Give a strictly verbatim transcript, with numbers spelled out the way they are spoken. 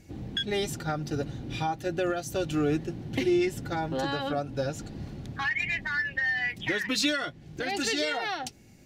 Please come to the Hearted the Resto Druid. Please come Hello? to the front desk. Hearted is on the chat. There's Bashir. There's, There's Bashir. Bashir.